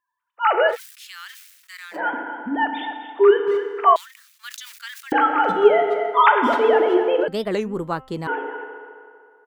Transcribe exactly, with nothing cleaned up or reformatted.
மற்றும் கல்பனை வகைகளை உருவாக்கினார்.